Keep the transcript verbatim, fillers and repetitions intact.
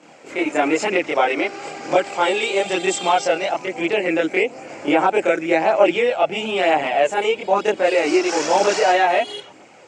Examination date के बारे में, but finally M Jagdish Kumar sir ने अपने ट्विटर हैंडल पे यहाँ पे कर दिया है और ये अभी ही आया है, ऐसा नहीं कि बहुत देर पहले है। ये देखो नौ बजे आया है